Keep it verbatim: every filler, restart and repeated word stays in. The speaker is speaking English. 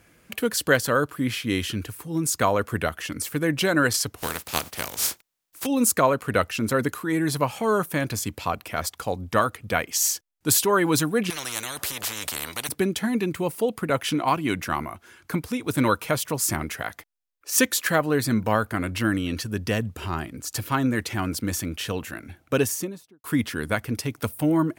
like to express our appreciation to Fool and Scholar Productions for their generous support of Podtails. Fool and Scholar Productions are the creators of a horror fantasy podcast called Dark Dice. The story was originally an R P G game, but it's been turned into a full-production audio drama, complete with an orchestral soundtrack. Six travelers embark on a journey into the Dead Pines to find their town's missing children, but a sinister creature that can take the form